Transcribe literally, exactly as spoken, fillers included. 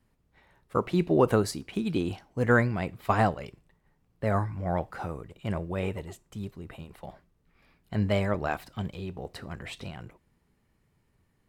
For people with O C P D, littering might violate their moral code in a way that is deeply painful, and they are left unable to understand